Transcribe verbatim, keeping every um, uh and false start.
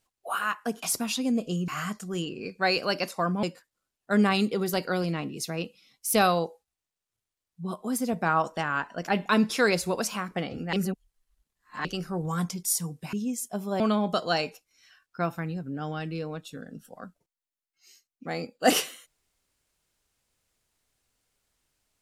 wow, like, especially in the age badly, right? Like it's hormone, like, or nine, it was like early nineties, right? So what was it about that? Like, I, I'm curious, what was happening that making her wanted so bad of like, I don't know, but like, girlfriend, you have no idea what you're in for, right? Like,